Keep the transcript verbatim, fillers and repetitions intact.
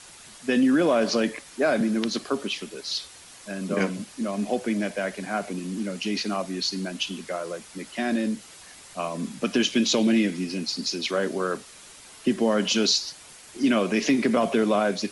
then you realize like, yeah, I mean, there was a purpose for this. And, um, yeah. you know, I'm hoping that that can happen. And, you know, Jason obviously mentioned a guy like Nick Cannon. Um, but there's been so many of these instances, right, where people are just, you know, they think about their lives, they